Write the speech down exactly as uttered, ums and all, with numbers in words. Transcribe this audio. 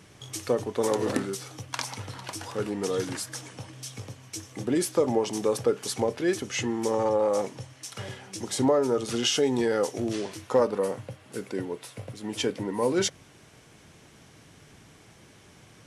Так вот она выглядит. Входимый радист. Блистер можно достать, посмотреть. В общем, максимальное разрешение у кадра этой вот замечательной малышки.